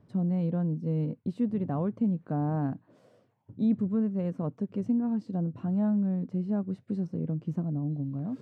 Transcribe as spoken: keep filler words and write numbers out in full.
전에 이런 이제 이슈들이 나올 테니까 이 부분에 대해서 어떻게 생각하시라는 방향을 제시하고 싶으셔서 이런 기사가 나온 건가요?